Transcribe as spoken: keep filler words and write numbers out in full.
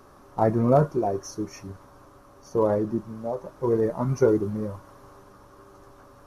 I do not like sushi, so I did not really enjoy the meal.